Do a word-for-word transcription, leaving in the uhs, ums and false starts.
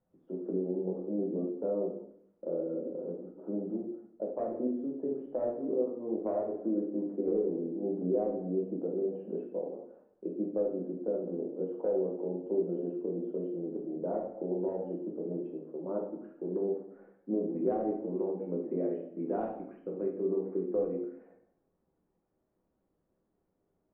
sofreu uma remodelação uh, de fundo, a par disso temos estado a renovar tudo aquilo que é o mobiliário e equipamentos da escola, equipando e dotando a escola com todas as condições de modernidade, com novos equipamentos informáticos, com novo mobiliário, com novos materiais didáticos, também todo o refeitório